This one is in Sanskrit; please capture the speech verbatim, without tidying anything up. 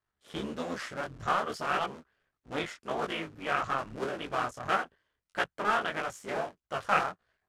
हिन्दूश्रद्धानुसारं वैष्णोदेव्याः मूलनिवासः कत्रानगरस्य तथा